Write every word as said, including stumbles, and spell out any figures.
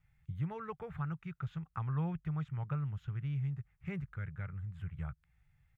یمو لُکو فنُک یہ قسم عملو تم ٲسۍ مۄغل مصوری ہٕنٛدۍ ہیٚنٛدۍ کٲرگرن ہٕنٛدۍ ذُریات